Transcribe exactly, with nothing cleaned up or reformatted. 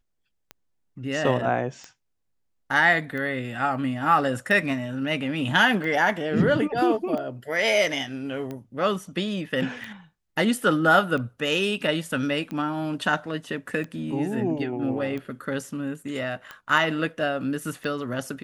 Yeah. So nice. I agree. I mean, all this cooking is making me hungry. I could really go for bread and roast beef. And I used to love the bake. I used to make my own chocolate chip cookies and give them away Ooh. for Christmas. Yeah. I looked up Missus Phil's recipe